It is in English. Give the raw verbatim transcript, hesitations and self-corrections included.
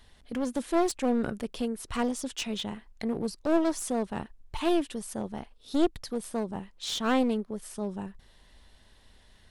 It was the first room of the king's palace of treasure, and it was all of silver, paved with silver, heaped with silver, shining with silver.